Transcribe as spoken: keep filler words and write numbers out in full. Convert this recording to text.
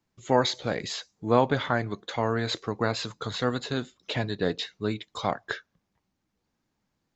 Fourth place, well behind Victoria's Progressive Conservative candidate Lee Clark.